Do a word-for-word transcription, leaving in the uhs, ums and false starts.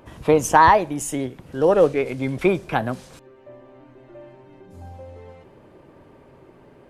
Pensai, dissi, loro ti impiccano.